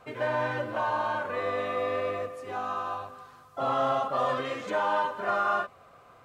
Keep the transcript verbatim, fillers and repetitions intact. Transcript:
Della Rezia, popoli già tra